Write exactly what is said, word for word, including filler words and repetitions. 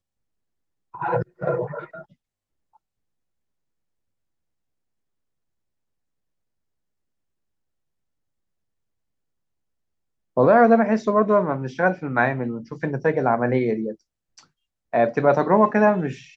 على فكره والله ده بحسه برضه لما بنشتغل في المعامل ونشوف النتائج العمليه ديت. آه، بتبقى تجربه كده مش